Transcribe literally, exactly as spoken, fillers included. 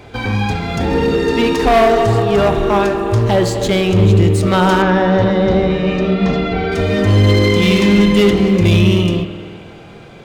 Because your heart has changed its mind. You didn't mean